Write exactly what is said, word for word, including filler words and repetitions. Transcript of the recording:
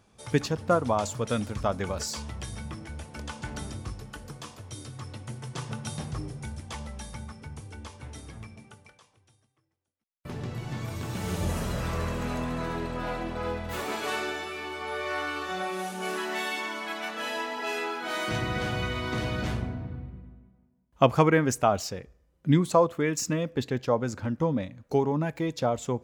पिछहत्तरवां स्वतंत्रता दिवस। अब खबरें विस्तार से। न्यू साउथ वेल्स ने पिछले चौबीस घंटों में कोरोना के चार सौ